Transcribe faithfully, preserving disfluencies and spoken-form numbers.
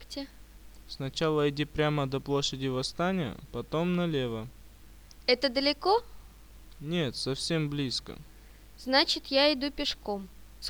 Где? Сначала иди прямо до площади Восстания, потом налево. Это далеко? Нет, совсем близко. Значит, я иду пешком.